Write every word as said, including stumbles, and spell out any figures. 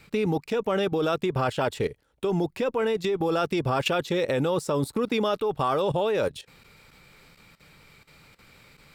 તે મુખ્યપણે બોલાતી ભાષા છે તો મુખ્યપણે જે બોલાતી ભાષા છે એનો સંસ્કૃતિમાં તો ફાળો હોય જ.